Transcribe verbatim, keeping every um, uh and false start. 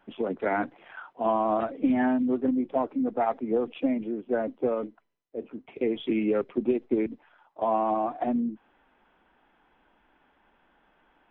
things like that. Uh, and we're going to be talking about the earth changes that uh, Edward Casey uh, predicted, uh, and